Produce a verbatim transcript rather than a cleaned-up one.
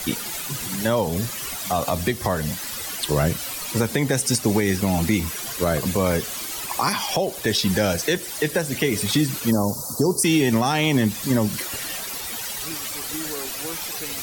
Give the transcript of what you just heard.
no, a, a big part of me. Right. Because I think that's just the way it's going to be. Right. But I hope that she does. If if that's the case, if she's, you know, guilty and lying and, you know,